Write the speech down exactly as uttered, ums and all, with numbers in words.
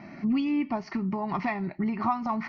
Oui, parce que bon, enfin, les grands enfants